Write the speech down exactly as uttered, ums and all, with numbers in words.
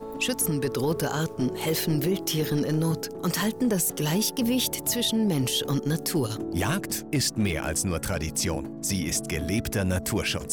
schützen bedrohte Arten, helfen Wildtieren in Not und halten das Gleichgewicht zwischen Mensch und Natur. Jagd ist mehr als nur Tradition. Sie ist gelebter Naturschutz.